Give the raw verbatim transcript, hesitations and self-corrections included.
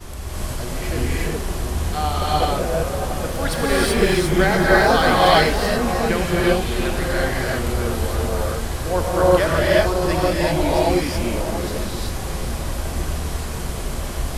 Uh, the first one is when you grab your eyes, don't build or forget that thing that you always need.